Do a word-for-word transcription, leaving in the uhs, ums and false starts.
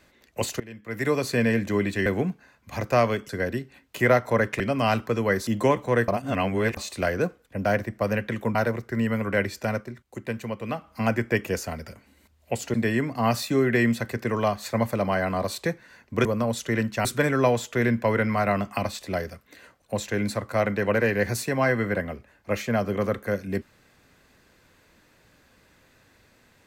Australian പ്രതിരോധ സേനയിൽ ജോലി ചെയ്യവും ഭർത്താവ് കിറ കൊറെക്ലിന് നാൽപ്പത് വയസ്സ് ഇഗോർ കൊറെക്ലാണ് അറസ്റ്റിലായത്. രണ്ടായിരത്തി പതിനെട്ടിൽ കൊണ്ടാരവൃത്തി നിയമങ്ങളുടെ അടിസ്ഥാനത്തിൽ കുറ്റം ചുമത്തുന്ന ആദ്യത്തെ കേസാണിത്. ഓസ്ട്രേലിയന്റെയും ആസിയോയുടെയും സഖ്യത്തിലുള്ള ശ്രമഫലമായാണ് അറസ്റ്റ്. വന്ന ഓസ്ട്രേലിയൻ ബ്രിസ്ബനിലുള്ള ഓസ്ട്രേലിയൻ പൗരന്മാരാണ് അറസ്റ്റിലായത്. ഓസ്ട്രേലിയൻ സർക്കാരിന്റെ വളരെ രഹസ്യമായ വിവരങ്ങൾ റഷ്യൻ അധികൃതർക്ക് ലഭ്യ